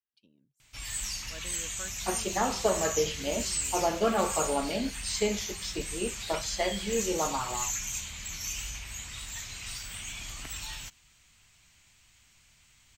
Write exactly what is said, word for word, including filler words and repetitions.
A finals del mateix mes, abandona el Parlament sent substituït per Sergi Vilamala.